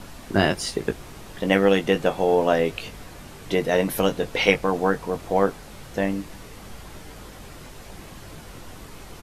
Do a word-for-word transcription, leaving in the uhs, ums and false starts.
Nah, that's stupid. They never really did the whole, like, did I didn't fill out the paperwork report thing.